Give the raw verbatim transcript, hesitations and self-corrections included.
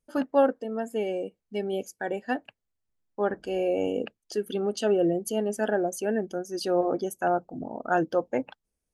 Fui por temas de de mi expareja, porque sufrí mucha violencia en esa relación, entonces yo ya estaba como al tope.